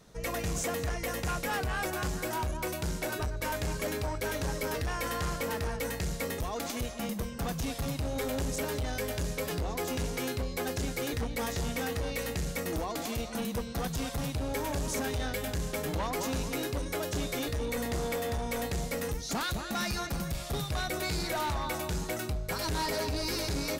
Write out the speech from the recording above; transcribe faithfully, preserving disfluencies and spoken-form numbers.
Wow cikidung macikidung sayang, wow cikidung macikidung masih ada. Wow cikidung macikidung sayang, wow cikidung macikidung. Sambayun kumapira, tak lagi